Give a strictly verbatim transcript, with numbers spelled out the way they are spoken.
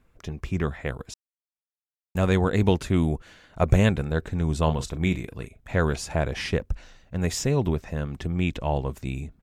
and Peter Harris. Now, they were able to abandon their canoes almost immediately. Harris had a ship, and they sailed with him to meet all of the